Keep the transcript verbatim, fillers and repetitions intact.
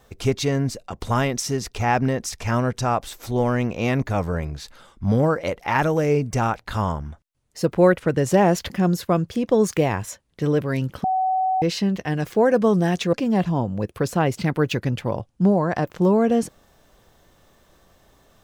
Kitchens, appliances, cabinets, countertops, flooring, and coverings. More at Adelaide dot com. Support for The Zest comes from People's Gas, delivering clean, efficient, and affordable natural cooking at home with precise temperature control. More at Florida's